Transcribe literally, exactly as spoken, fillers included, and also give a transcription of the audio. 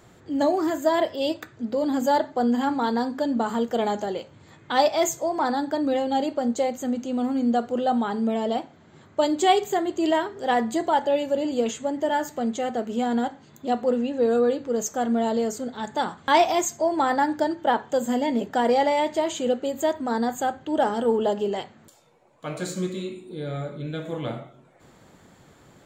नऊ हजार एक दोन हजार पंधरा मानांकन बहाल करण्यात आले। आय एस ओ मानांकन मिळवणारी पंचायत समिती म्हणून इंदापूरला मान मिळालाय। पंचायत समितीला राज्य पातळीवरील यशवंतराज पंचायत अभियानात यापूर्वी वेळोवेळी पुरस्कार मिळाले असून आता आय एस ओ मानांकन प्राप्त झाल्याने कार्यालयाच्या शिरपेचात मानाचा तुरा रोवला गेलाय। पंचायत समिती इंदापूरला